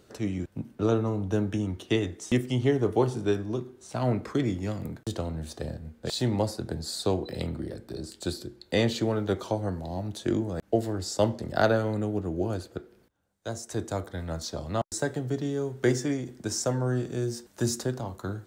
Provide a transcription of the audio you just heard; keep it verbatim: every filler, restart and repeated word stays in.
to you, let alone them being kids. If you hear the voices, they look, sound pretty young. I just don't understand. Like, she must have been so angry at this. Just, and she wanted to call her mom too, like over something. I don't know what it was, but that's TikTok in a nutshell. Now, the second video, basically the summary is this TikToker